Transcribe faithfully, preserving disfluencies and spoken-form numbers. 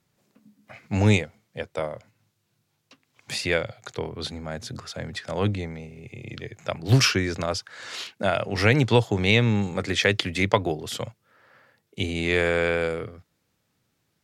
мы — это все, кто занимается голосовыми технологиями, или там лучшие из нас, уже неплохо умеем отличать людей по голосу. И